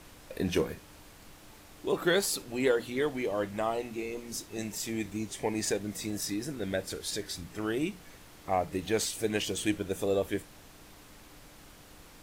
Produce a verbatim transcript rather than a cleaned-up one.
Enjoy. Well, Chris, we are here. We are nine games into the twenty seventeen season. The Mets are six and three. Uh, they just finished a sweep of the Philadelphia